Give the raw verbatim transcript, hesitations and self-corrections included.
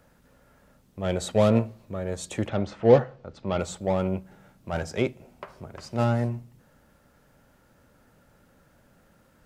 Minus one minus two times four, that's minus one minus eight, minus nine.